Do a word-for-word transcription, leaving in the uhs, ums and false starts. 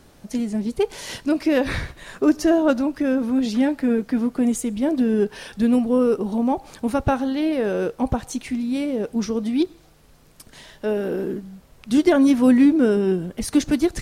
les invités. Donc, euh, auteur donc, euh, vosgien que, que vous connaissez bien de, de nombreux romans. On va parler euh, en particulier euh, aujourd'hui euh, du dernier volume, euh, est-ce que je peux dire